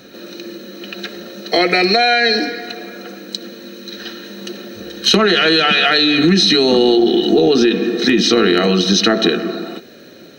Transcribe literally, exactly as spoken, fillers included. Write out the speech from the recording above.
underline. Sorry, I, I, I missed your, what was it? Please, sorry, I was distracted.